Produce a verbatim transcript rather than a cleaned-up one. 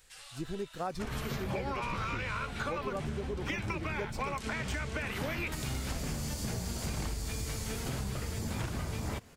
যেখানে কাজ হচ্ছে সেই জায়গাটা গত রাতে যখন ওখানে